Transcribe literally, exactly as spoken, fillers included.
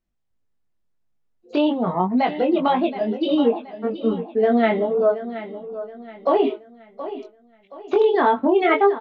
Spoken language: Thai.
จริงเหรอแบบไม่ใช่บอเห็นบางที่อะอืมอืมเรื่องงานเรื่องรถโอ้ยจริงเหรอเฮ้ยนาต้อง